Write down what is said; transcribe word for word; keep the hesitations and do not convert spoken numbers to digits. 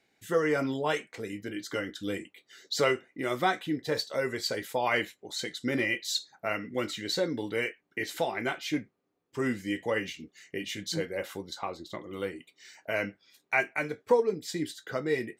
very unlikely that it's going to leak. So, you know, a vacuum test over, say, five or six minutes, um, once you've assembled it, it's fine. That should prove the equation. It should say, therefore, this housing's not going to leak. Um, and, and the problem seems to come in